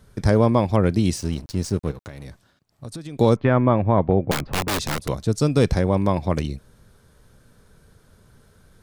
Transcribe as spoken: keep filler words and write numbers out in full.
台湾漫画的历史引进是否有概念？啊，最近国家漫画博物馆筹备小组啊，就针对台湾漫画的引